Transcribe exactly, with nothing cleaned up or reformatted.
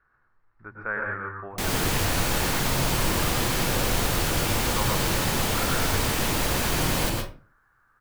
The Taylor report.